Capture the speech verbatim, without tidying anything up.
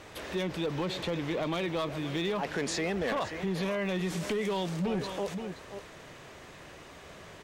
Down to the bush, tried to. I might have gone to the video. I couldn't see him there. Oh, he's there, and just a big old moose. Oh, moose. Oh.